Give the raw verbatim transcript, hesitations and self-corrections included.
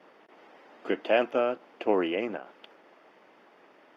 Cryptantha toriana.